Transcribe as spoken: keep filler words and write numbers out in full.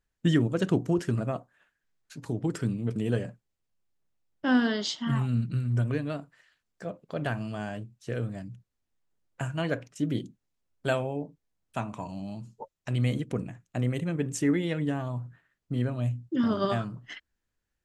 อยู่ๆก็จะถูกพูดถึงแล้วก็ถูกพูดถึงแบบนี้เลยอ่ะเออใช่อืมอืมบางเรื่องก็ก็ก็ดังมาเยอะเหมือนกันอ่ะนอกจากจิบิแล้วฝั่งของอนิเมะญี่ปุ่นนะอนิเมะที่มันเป็นซีรีส์ยาวๆมีบ้างไหมเอของแอมอ